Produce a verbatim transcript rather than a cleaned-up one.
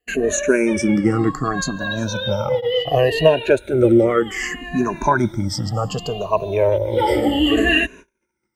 strains and the undercurrents of the music now. Uh, it's not just in the large, you know, party pieces, not just in the habanero.